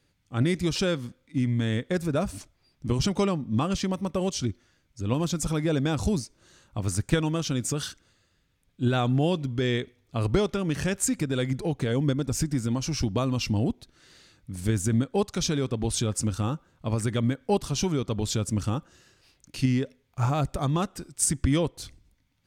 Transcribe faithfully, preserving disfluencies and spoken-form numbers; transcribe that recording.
אני הייתי יושב עם עט ודף, ורושם כל יום, מה רשימת מטרות שלי? זה לא אומר שאני צריך להגיע ל-מאה אחוז, אבל זה כן אומר שאני צריך לעמוד בהרבה יותר מחצי, כדי להגיד, אוקיי, היום באמת עשיתי זה משהו שהוא בעל משמעות, וזה מאוד קשה להיות הבוס של עצמך, אבל זה גם מאוד חשוב להיות הבוס של עצמך, כי ההתאמת ציפיות